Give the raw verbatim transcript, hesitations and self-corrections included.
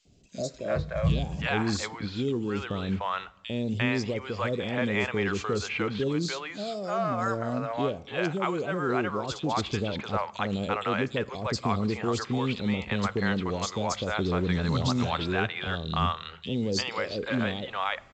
That's dope. That's dope. Yeah, yeah, it was, it was really, really, really fun. fun. And he and was like, he was the, like head the head animator for, for the show Squidbillies. Oh, oh, I remember that one. Yeah, yeah. I, was never, I, was never, I never really watched it just because I, I, I don't know, it, it looked like Aqua Teen Hunger Force to me, and my parents wouldn't let me watch that, so I figured they wouldn't let me watch that either. Um, anyways, anyways uh, you know, I...